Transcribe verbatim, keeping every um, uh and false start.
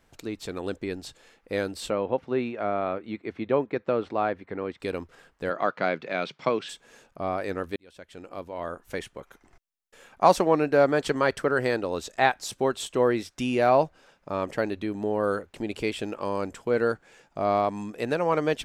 athletes and Olympians. And so hopefully, uh, you, if you don't get those live, you can always get them. They're archived as posts uh, in our video section of our Facebook. I also wanted to mention my Twitter handle is at Sports Stories D L. Uh, I'm trying to do more communication on Twitter. Um, and then I want to mention